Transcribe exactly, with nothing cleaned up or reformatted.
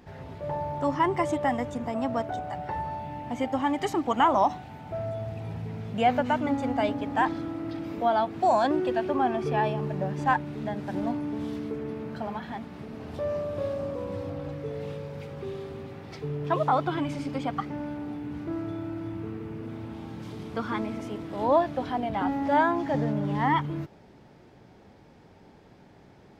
Tuhan kasih tanda cintanya buat kita. Kasih Tuhan itu sempurna loh. Dia tetap mencintai kita, walaupun kita tuh manusia yang berdosa dan penuh kelemahan. Kamu tahu Tuhan Yesus itu siapa? Tuhan Yesus itu Tuhan yang datang ke dunia